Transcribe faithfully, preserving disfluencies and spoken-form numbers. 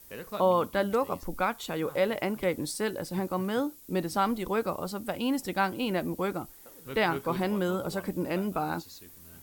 Og der lukker Pogačar jo alle angrebene selv. Altså han går med med det samme, de rykker, og så hver eneste gang en af dem rykker, der går han med, og så kan den anden bare